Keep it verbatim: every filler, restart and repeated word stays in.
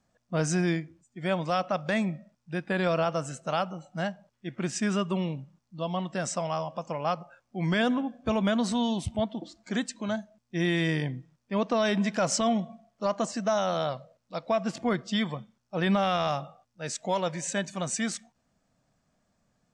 Mas estivemos lá, está bem deteriorada as estradas, né? E precisa de, um, de uma manutenção lá, uma patrolada, o menos, pelo menos os pontos críticos, né? E tem outra indicação, trata-se da, da quadra esportiva, ali na, na escola Vicente Francisco.